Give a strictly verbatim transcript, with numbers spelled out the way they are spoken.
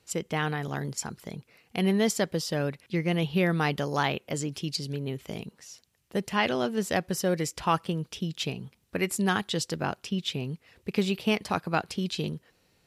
sit down, I learn something. And in this episode, you're going to hear my delight as he teaches me new things. The title of this episode is Talking Teaching, but it's not just about teaching, because you can't talk about teaching